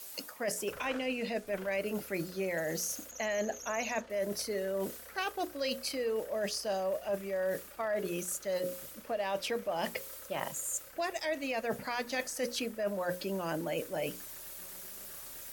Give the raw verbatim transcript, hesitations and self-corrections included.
Chrissy, I know you have been writing for years, and I have been to probably two or so of your parties to put out your book. Yes. What are the other projects that you've been working on lately?